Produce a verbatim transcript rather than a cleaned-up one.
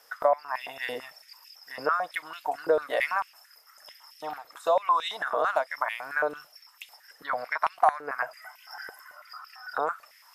con này thì, thì nói chung nó cũng đơn giản lắm. Nhưng một số lưu ý nữa là các bạn nên dùng cái tấm tôn này nè. Đó.